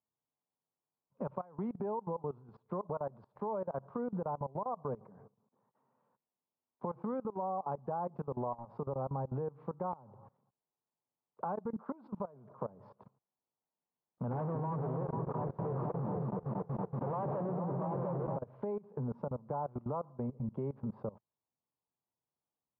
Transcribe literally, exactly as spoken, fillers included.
If I rebuild what was destroyed, what I destroyed, I prove that I'm a lawbreaker. For through the law I died to the law, so that I might live for God. I've been crucified with Christ, and I no longer live, but Christ lives in me. The life I live in the body, I live by faith in the Son of God who loved me and gave himself